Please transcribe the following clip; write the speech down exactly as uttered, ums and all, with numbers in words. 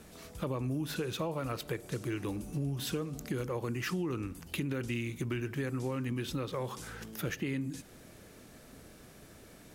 Aber Muße ist auch ein Aspekt der Bildung. Muße gehört auch in die Schulen. Kinder, die gebildet werden wollen, die müssen das auch verstehen.